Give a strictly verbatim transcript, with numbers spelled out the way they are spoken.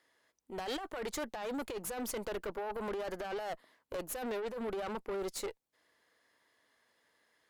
நல்லா படிச்சும் டைமுக்கு எக்ஸாம் சென்டருக்கு போக முடியாததால எக்ஸாம் எழுத முடியாம போயிருச்சு.